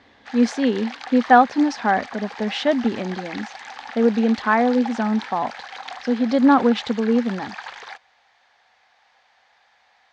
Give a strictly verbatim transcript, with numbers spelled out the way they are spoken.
You see, he felt in his heart that if there should be Indians, they would be entirely his own fault, so he did not wish to believe in them.